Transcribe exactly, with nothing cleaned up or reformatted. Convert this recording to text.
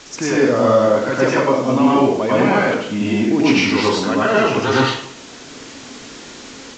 Если э, хотя бы одного поймаешь и очень жестко накажешь,